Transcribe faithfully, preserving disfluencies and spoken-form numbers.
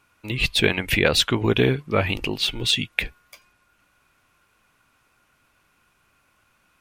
Nicht zu einem Fiasko wurde, war Händels Musik.